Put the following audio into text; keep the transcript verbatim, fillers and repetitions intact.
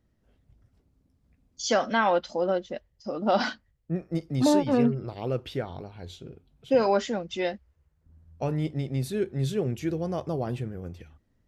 行，那我投投去，投投。你你你是已嗯，经拿了 P R 了还是什对，么？我是永居。哦，你你你是你是永居的话，那那完全没问题啊。